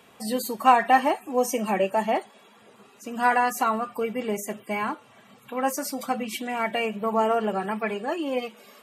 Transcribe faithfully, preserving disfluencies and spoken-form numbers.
जो सूखा आटा है वो सिंघाड़े का है। सिंघाड़ा सांवक कोई भी ले सकते हैं आप। थोड़ा सा सूखा बीच में आटा एक दो बार और लगाना पड़ेगा। ये